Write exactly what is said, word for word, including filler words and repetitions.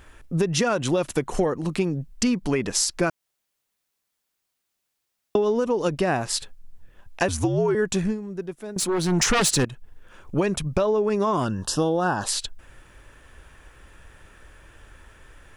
The judge left the court looking deeply disgusted, though a little aghast, as the lawyer to whom the defense was entrusted went bellowing on to the last.